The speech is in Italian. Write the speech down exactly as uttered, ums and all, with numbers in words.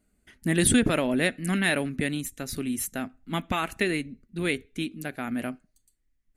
Nelle sue parole, non era un pianista solista, ma parte dei duetti da camera.